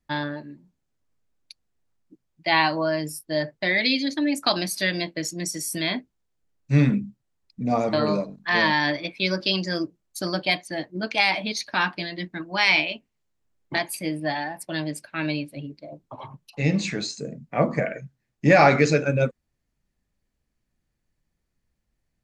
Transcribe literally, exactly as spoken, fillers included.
Um, that was the thirties or something. It's called Mister and Missus Missus Smith. Hmm. No, I've heard of that So, one. Yeah. uh, if you're looking to to look at to look at Hitchcock in a different way, that's his uh that's one of his comedies that he did. Interesting. Okay. Yeah, I guess I, I never